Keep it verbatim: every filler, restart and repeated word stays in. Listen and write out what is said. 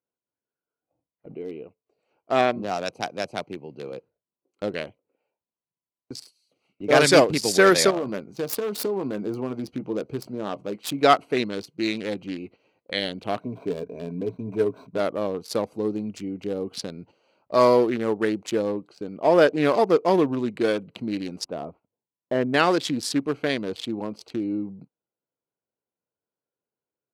How dare you? Um, no, that's how that's how people do it. Okay. You got to so, meet people Sarah where they Silverman. Are. Sarah Silverman is one of these people that pissed me off. Like, she got famous being edgy and talking shit and making jokes about oh self-loathing Jew jokes and oh you know rape jokes and all that you know all the all the really good comedian stuff. And now that she's super famous, she wants to